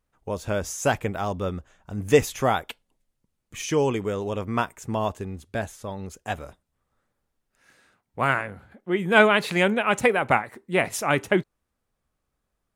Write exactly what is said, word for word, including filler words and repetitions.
was her second album, and this track surely will one of Max Martin's best songs ever. Wow. We, no, actually, I take that back. Yes, I totally...